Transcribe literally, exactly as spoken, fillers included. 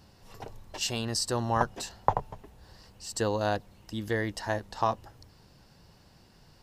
Chain is still marked, still at the very top